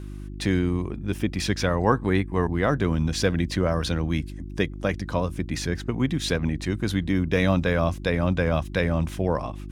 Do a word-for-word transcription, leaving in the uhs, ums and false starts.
to the fifty-six hour work week, where we are doing the seventy-two hours in a week. They like to call it fifty-six, but we do seventy-two because we do day on, day off, day on, day off, day on, four off.